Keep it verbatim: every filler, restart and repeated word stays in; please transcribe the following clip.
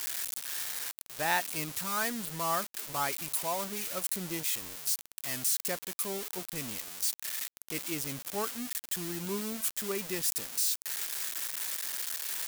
that in times marked by equality of conditions and skeptical opinions, it is important to remove to a distance